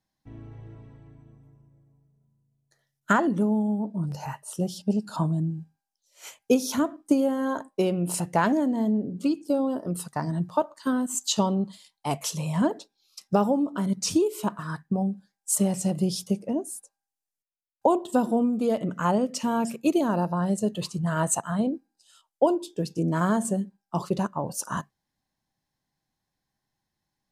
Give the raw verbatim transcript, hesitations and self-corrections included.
Hallo und herzlich willkommen. Ich habe dir im vergangenen Video, im vergangenen Podcast schon erklärt, warum eine tiefe Atmung sehr, sehr wichtig ist und warum wir im Alltag idealerweise durch die Nase ein und durch die Nase auch wieder ausatmen.